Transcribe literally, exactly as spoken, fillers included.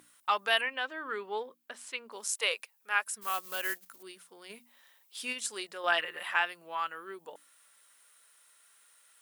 I'll bet another ruble, a single stake, Maximov muttered gleefully, hugely delighted at having won a ruble.